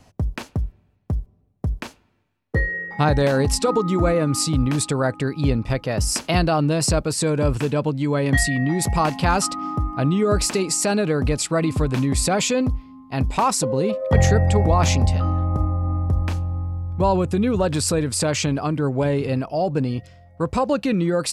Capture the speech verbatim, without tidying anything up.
Hi there, it's W A M C News Director Ian Pickus, and on this episode of the W A M C News Podcast, a New York State Senator gets ready for the new session, and possibly a trip to Washington. Well, with the new legislative session underway in Albany, Republican New York